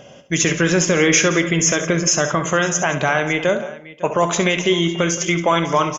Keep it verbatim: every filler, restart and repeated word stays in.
which represents the ratio between circle's circumference and diameter, approximately equals three point one